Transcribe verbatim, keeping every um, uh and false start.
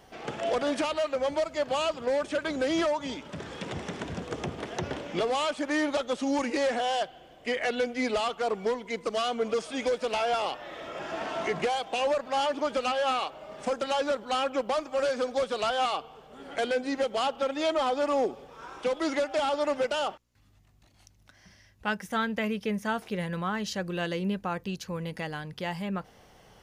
और इंशाअल्लाह नवंबर के बाद लोड शेडिंग नहीं होगी। नवाज शरीफ का कसूर ये है कि एलएनजी लाकर मुल्क की तमाम इंडस्ट्री को चलाया, पावर प्लांट को चलाया, फर्टिलाइजर प्लांट जो बंद पड़े थे उनको चलाया। एलएनजी पे बात करनी है, मैं हाजिर हूँ, चौबीस घंटे हाजिर हूँ बेटा। पाकिस्तान तहरीक इंसाफ की रहनुमा आयशा गुलालई ने पार्टी छोड़ने का ऐलान किया है।